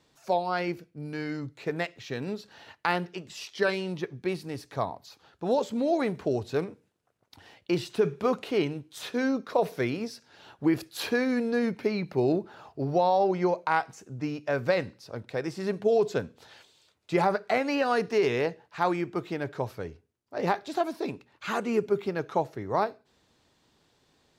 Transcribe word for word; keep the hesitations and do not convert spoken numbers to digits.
five new connections and exchange business cards. But what's more important is to book in two coffees with two new people while you're at the event. Okay, this is important. Do you have any idea how you book in a coffee? Hey, just have a think. How do you book in a coffee, right?